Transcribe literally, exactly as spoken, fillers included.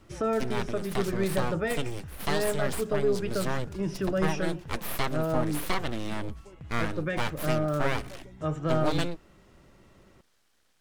Third is thirty-two degrees at the back, and I put a little bit of insulation um, at the back uh, of the